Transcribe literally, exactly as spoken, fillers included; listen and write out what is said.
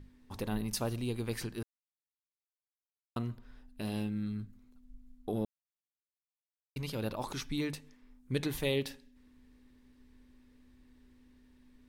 der dann in die zweite Liga gewechselt ist. Ähm, und nicht, aber der hat auch gespielt. Mittelfeld.